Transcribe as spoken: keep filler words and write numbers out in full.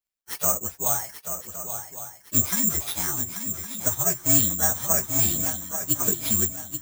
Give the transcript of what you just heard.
Start with why. Start with why. In times of challenge, the hard thing about hard things, it puts you